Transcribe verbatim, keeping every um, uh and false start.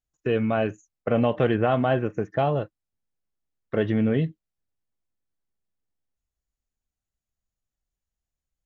ser mais, para não autorizar mais essa escala, para diminuir?